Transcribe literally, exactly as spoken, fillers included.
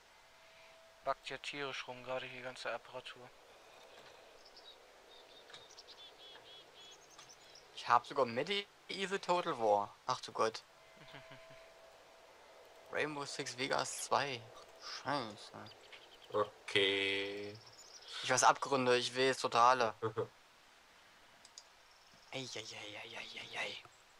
Backt ja tierisch rum, gerade die ganze Apparatur. Ich habe sogar Medieval Total War. Ach du Gott. Rainbow Six Vegas zwei. Scheiße. Okay. Ich weiß Abgründe, ich will es totale. Eieieiei.